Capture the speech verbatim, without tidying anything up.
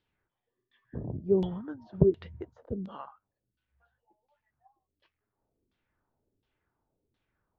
Your woman's wit hits the mark.